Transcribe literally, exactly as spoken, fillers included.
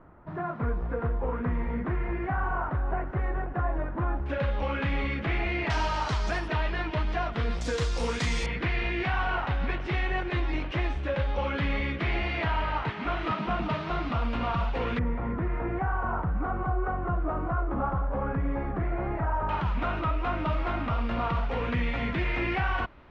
Der Brüste, Olivia, zeig jedem deine Brüste, Olivia. Wenn deine Mutter wüsste, Olivia, mit jedem in die Kiste, Olivia. Mama, Mama, Mama, Mama, Olivia. Mama, Mama, Mama, Mama, Olivia. Mama, Mama, Mama, Mama, Olivia.